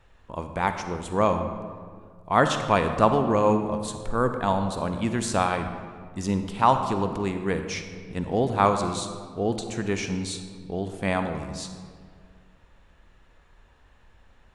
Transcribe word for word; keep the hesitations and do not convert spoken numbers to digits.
of Bachelor's Row, arched by a double row of superb elms on either side, is incalculably rich in old houses, old traditions, old families.